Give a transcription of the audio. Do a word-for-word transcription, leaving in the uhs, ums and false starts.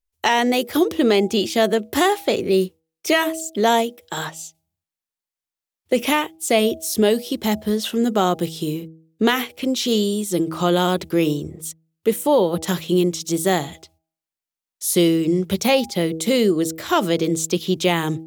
And they complement each other perfectly, just like us. The cats ate smoky peppers from the barbecue, mac and cheese and collard greens, before tucking into dessert. Soon, Potato too was covered in sticky jam,